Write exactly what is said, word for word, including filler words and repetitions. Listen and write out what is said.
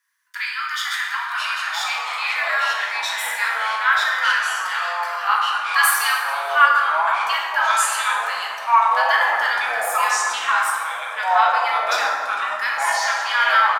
तदनन्तरं तस्य इतिहासं प्रभावयञ्च कर्मसंज्ञानां